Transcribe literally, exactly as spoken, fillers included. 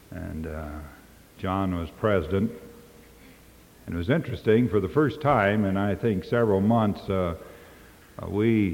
And uh, John was president. And it was interesting, for the first time in, I think, several months, uh, uh, we